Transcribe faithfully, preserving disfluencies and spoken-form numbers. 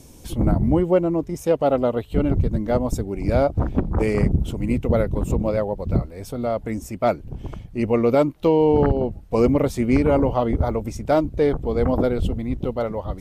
Es una muy buena noticia para la región el que tengamos seguridad de suministro para el consumo de agua potable. Eso es la principal. Y por lo tanto podemos recibir a los, a los visitantes, podemos dar el suministro para los habitantes.